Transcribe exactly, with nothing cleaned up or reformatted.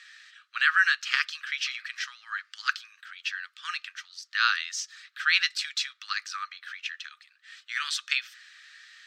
Whenever an attacking creature you control or a blocking creature an opponent controls dies, create a two two black zombie creature token. You can also pay...